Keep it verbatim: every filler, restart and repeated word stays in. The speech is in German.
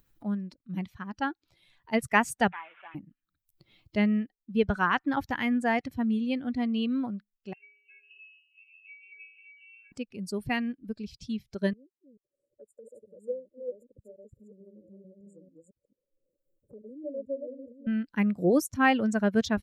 und mein Vater als Gast dabei sein. Denn wir beraten auf der einen Seite Familienunternehmen und gleichzeitig insofern wirklich tief drin. Ein Großteil unserer Wirtschaft